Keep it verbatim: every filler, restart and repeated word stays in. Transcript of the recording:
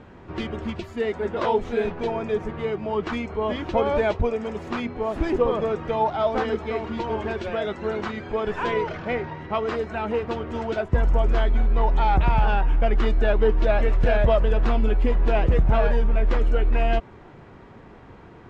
People keep it sick like the ocean, doing this to get more deeper. deeper. Hold it down, put him in a sleeper. sleeper. So good though, out here, gatekeeper, catch back a grim reaper to say, hey, how it is now here, going through when I step up now, you know I, I, I gotta get that, rip that, get step up, make I come to the kickback. Kick how it is when I catch right now.